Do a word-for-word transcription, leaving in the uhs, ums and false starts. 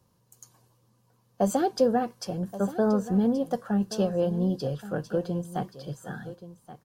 Azadirachtin fulfills many of the criteria needed for a good insecticide.